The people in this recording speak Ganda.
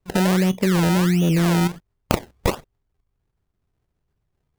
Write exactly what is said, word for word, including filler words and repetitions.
편안하게 여는 문은